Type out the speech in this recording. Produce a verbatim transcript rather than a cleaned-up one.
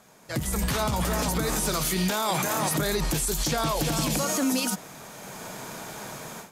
Jak jsem král, spejte se na finál, spejte se čau. Život mi